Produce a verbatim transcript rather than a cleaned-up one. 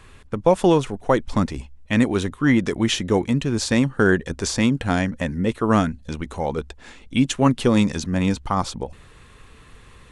The buffaloes were quite plenty, and it was agreed that we should go into the same herd at the same time and make a run, as we called it, each one killing as many as possible.